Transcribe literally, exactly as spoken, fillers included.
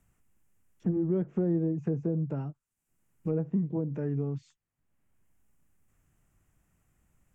El Black Friday sesenta para cincuenta y dos.